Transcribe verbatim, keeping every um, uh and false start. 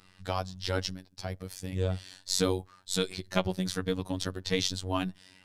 God's judgment type of thing. Yeah. So, so a couple things for biblical interpretations. One,